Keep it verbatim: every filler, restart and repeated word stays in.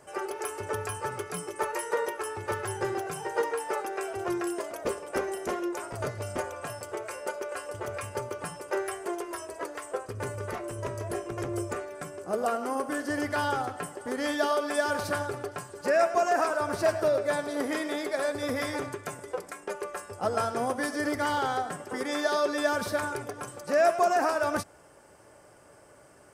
আল্লাহ নবীজির গান পীরে আউলিয়ার শান যে বলে হারাম সে তো জ্ঞানীহীন জ্ঞানীহীন আল্লাহ নবীজির গান পীরে আউলিয়ার শান যে বলে হারাম